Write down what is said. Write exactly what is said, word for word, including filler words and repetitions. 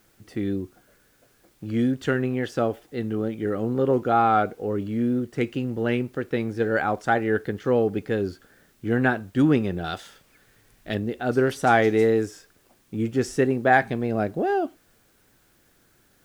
to you turning yourself into a, your own little god, or you taking blame for things that are outside of your control because you're not doing enough. And the other side is you just sitting back and being like, well,